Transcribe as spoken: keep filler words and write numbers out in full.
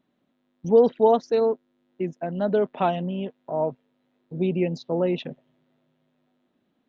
Wolf Wassail is another pioneer of video installation.